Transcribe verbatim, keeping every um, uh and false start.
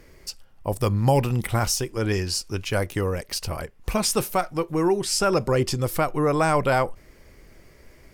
of the modern classic that is the Jaguar X-Type. Plus the fact that we're all celebrating the fact we're allowed out